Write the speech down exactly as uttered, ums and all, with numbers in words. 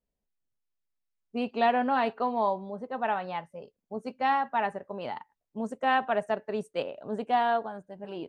Sí, claro, no, hay como música para bañarse, música para hacer comida, música para estar triste, música cuando esté feliz.